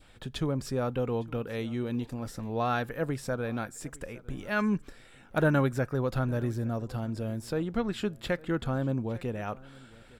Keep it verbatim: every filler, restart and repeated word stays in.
to two m c r dot org dot a u and you can listen live every Saturday night, six to eight p.m. I don't know exactly what time that is in other time zones, so you probably should check your time and work it out.